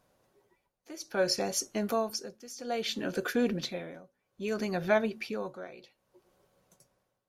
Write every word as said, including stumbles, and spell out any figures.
This process involves a distillation of the crude material, yielding a very pure grade.